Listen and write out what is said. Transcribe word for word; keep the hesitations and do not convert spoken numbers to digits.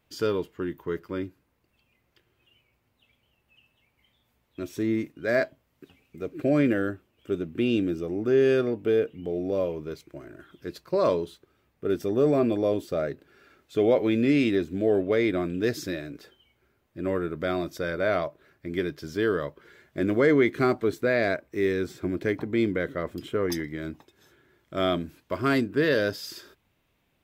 It settles pretty quickly. Now see that the pointer for the beam is a little bit below this pointer. It's close, but it's a little on the low side. So what we need is more weight on this end in order to balance that out and get it to zero. And the way we accomplish that is, I'm going to take the beam back off and show you again. Um, behind this,